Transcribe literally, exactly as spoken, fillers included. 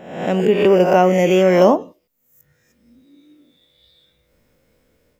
നമുക്ക് ഇട്ട് കൊടുക്കാവുന്നതേ ഉള്ളൂ.